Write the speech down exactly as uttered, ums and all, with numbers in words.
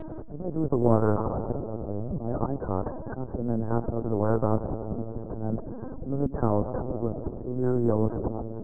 I do with the water, my eye caught, and then half over the warehouse, and then the towels covered with real yellow spots.